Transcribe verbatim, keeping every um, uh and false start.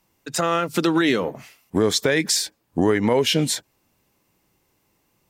The time for the real. Real stakes, real emotions,